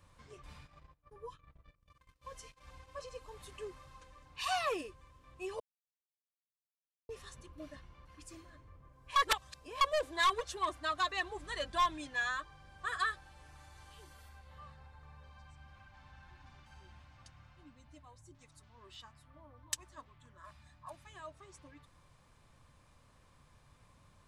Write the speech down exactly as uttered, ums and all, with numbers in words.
What? What did, what did he come to do? Hey! He hold me for stepmother with a man. Hey, no, yeah. Move now. Which ones now? Gabi, move. Not the dummy now. Uh-uh. Anyway, Dave, I'll still give tomorrow. Shot tomorrow. No, what I will do now? I'll find. I'll find story. To